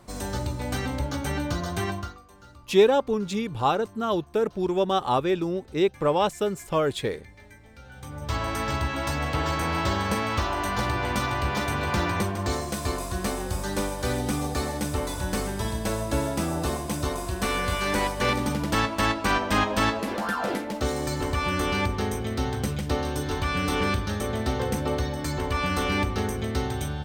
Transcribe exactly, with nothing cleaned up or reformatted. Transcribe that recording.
ચેરાપુંજી ભારતના ઉત્તર પૂર્વમાં આવેલું એક પ્રવાસન સ્થળ છે.